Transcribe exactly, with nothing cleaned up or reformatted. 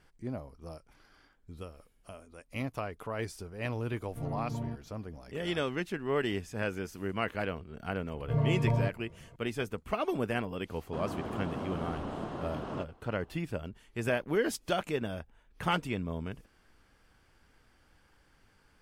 you know, the the uh, the Antichrist of analytical philosophy or something like yeah, that. Yeah, you know, Richard Rorty has this remark. I don't I don't know what it means exactly, but he says the problem with analytical philosophy, the kind that you and I uh, uh, cut our teeth on, is that we're stuck in a Kantian moment.